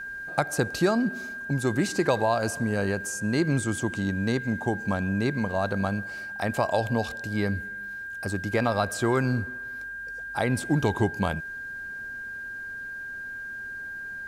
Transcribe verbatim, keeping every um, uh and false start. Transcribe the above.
akzeptieren. Umso wichtiger war es mir jetzt neben Suzuki, neben Koopman, neben Rademann einfach auch noch die, also die Generation eins unter Koopman.